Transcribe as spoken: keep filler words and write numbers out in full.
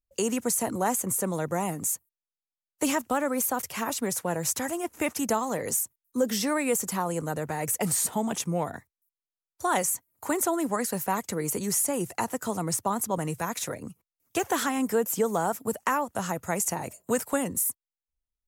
eighty percent less than similar brands. They have buttery soft cashmere sweaters starting at fifty dollars, luxurious Italian leather bags, and so much more. Plus, Quince only works with factories that use safe, ethical, and responsible manufacturing. Get the high-end goods you'll love without the high price tag with Quince.